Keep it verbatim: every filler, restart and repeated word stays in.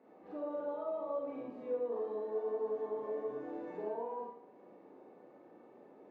この道を